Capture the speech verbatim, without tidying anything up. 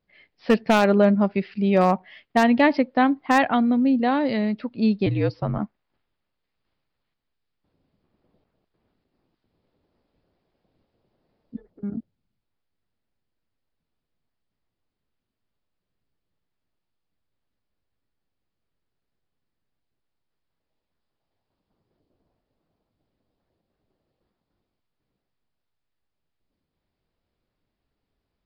Sırt ağrıların hafifliyor. Yani gerçekten her anlamıyla e, çok iyi geliyor sana. Hı.